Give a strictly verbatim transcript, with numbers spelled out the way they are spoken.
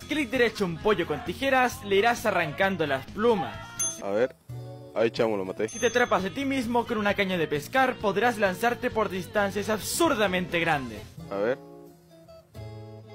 Clic derecho un pollo con tijeras, le irás arrancando las plumas. A ver, ahí chamo, lo maté. Si te atrapas de ti mismo con una caña de pescar, podrás lanzarte por distancias absurdamente grandes. A ver.